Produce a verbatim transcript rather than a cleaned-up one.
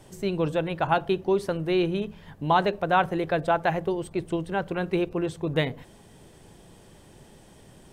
सिंह गुर्जर ने कहा कि कोई संदेही मादक पदार्थ लेकर जाता है तो उसकी सूचना तुरंत ही पुलिस को दें।